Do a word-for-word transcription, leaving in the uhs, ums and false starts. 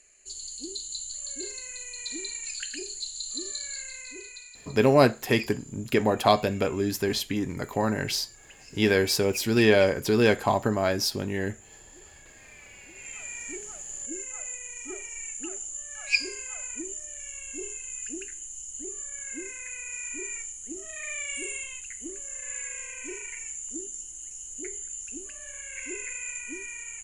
They don't want to take the get more top end but lose their speed in the corners either. So it's really a it's really a compromise when you're